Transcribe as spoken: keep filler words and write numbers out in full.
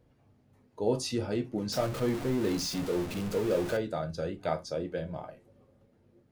嗰次喺半山區卑利士道見到有雞蛋仔格仔餅賣